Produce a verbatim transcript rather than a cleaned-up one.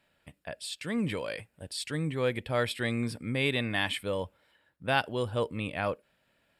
at Stringjoy. That's Stringjoy guitar strings made in Nashville. That will help me out